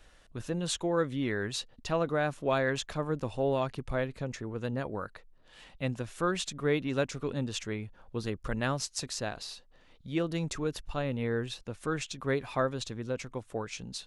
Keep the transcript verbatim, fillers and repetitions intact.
Within a score of years, telegraph wires covered the whole occupied country with a network, and the first great electrical industry was a pronounced success, yielding to its pioneers the first great harvest of electrical fortunes.